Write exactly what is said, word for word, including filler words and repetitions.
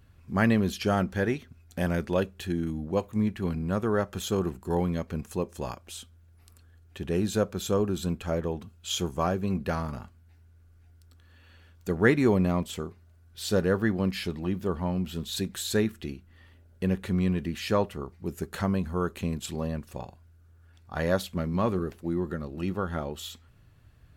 My name is John Petty, and I'd like to welcome you to another episode of Growing Up in Flip-Flops. Today's episode is entitled Surviving Donna. The radio announcer said everyone should leave their homes and seek safety in a community shelter with the coming hurricane's landfall. I asked my mother if we were going to leave our house,